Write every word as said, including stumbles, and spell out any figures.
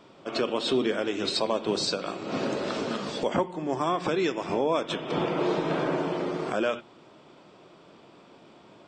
الرسول عليه الصلاة والسلام، وحكمها فريضة وواجب على